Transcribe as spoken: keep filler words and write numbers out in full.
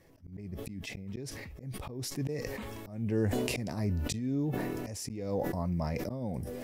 made a few changes, and posted it under Can I Do S E O on My Own?